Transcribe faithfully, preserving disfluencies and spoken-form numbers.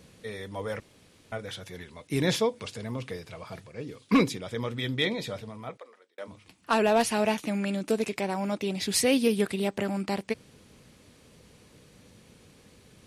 eh, mover de asociacionismo. Y en eso, pues tenemos que trabajar por ello. Si lo hacemos bien, bien, y si lo hacemos mal, pues nos retiramos. Hablabas ahora hace un minuto de que cada uno tiene su sello, y yo quería preguntarte